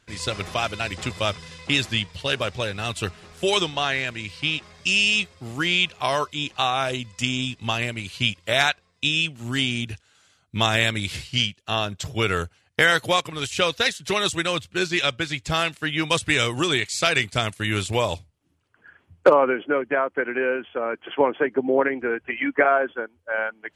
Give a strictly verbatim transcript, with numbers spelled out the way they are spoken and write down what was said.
ninety-seven point five and ninety-two point five. He is the play-by-play announcer for the Miami Heat. E. Reid, R E I D, Miami Heat, at E. Reid, Miami Heat on Twitter. Eric, welcome to the show. Thanks for joining us. We know it's busy, a busy time for you. Must be a really exciting time for you as well. Oh, there's no doubt that it is. I uh, just want to say good morning to, to you guys and, and the